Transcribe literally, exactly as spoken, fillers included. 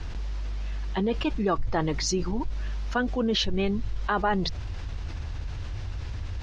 En aquest lloc tan exigu fan coneixement abans